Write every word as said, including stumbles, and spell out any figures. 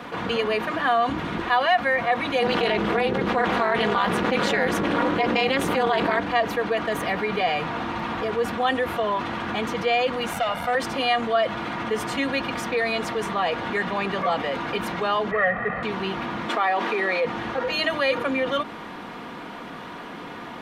be away from home. However, every day we get a great report card and lots of pictures that made us feel like our pets were with us every day. It was wonderful, and today we saw firsthand what this two-week experience was like. You're going to love it. It's well worth the two-week trial period of being away from your little